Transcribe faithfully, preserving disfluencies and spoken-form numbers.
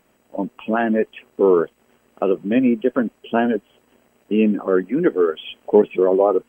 on planet Earth. Out of many different planets in our universe, of course, there are a lot of